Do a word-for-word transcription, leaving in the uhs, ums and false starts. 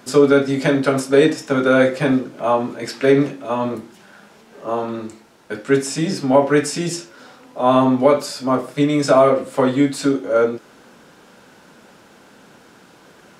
so that you can translate, so that I can um, explain um, um, precis, more precise um, what my feelings are for you to. Um,